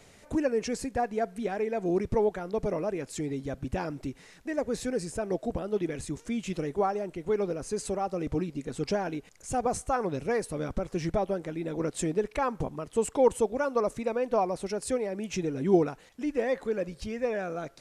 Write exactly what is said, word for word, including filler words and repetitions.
Qui la necessità di avviare i lavori, provocando però la reazione degli abitanti. Della questione si stanno occupando diversi uffici, tra i quali anche quello dell'assessorato alle politiche sociali. Savastano del resto aveva partecipato anche all'inaugurazione del campo a marzo scorso, curando l'affidamento all'associazione Amici dell'Aiuola. L'idea è quella di chiedere alla